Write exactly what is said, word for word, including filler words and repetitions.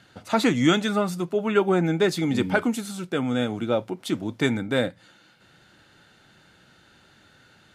사실 유현진 선수도 뽑으려고 했는데 지금 이제 음. 팔꿈치 수술 때문에 우리가 뽑지 못했는데